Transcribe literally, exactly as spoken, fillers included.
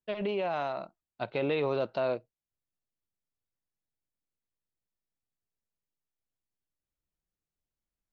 Study या अकेले ही हो जाता है।